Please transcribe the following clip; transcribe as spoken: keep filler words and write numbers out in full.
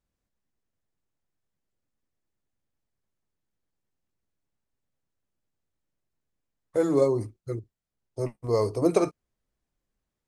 حلو قوي. حلو. حلو قوي. طب انت